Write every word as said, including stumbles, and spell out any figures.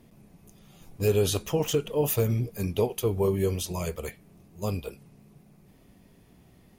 There is a portrait of him in Doctor Williams' library, London.